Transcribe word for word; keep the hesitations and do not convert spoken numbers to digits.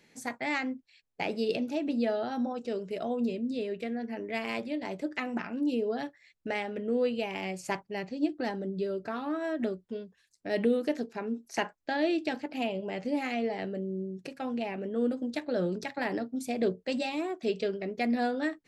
sạch đó anh. Tại vì em thấy bây giờ môi trường thì ô nhiễm nhiều, cho nên thành ra với lại thức ăn bẩn nhiều á, mà mình nuôi gà sạch là thứ nhất là mình vừa có được đưa cái thực phẩm sạch tới cho khách hàng, mà thứ hai là mình cái con gà mình nuôi nó cũng chất lượng, chắc là nó cũng sẽ được cái giá thị trường cạnh tranh hơn á.